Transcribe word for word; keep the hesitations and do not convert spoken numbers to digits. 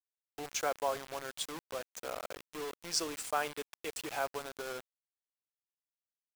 Boomtrap Volume one or two, but uh, you'll easily find it if you have one of the